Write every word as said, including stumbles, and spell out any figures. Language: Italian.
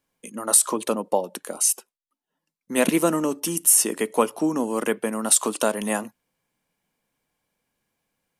e non ascoltano podcast. Mi arrivano notizie che qualcuno vorrebbe non ascoltare neanche